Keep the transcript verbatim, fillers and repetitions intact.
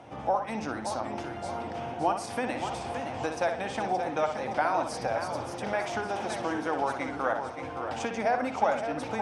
or injuring someone. Once finished, the technician will conduct a balance test to make sure that the springs are working correctly. Should you have any questions, please